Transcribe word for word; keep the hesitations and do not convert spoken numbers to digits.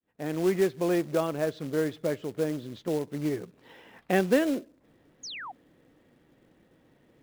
And we just believe God has some very special things in store for you. And then